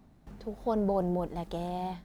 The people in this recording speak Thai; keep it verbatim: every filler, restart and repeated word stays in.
ทุกคนบ่นหมดแหละแก